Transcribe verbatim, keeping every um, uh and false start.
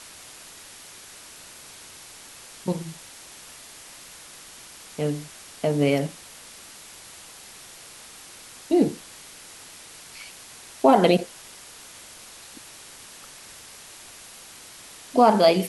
Mm, È, è vero. Mm, Guarda, mi- guarda, il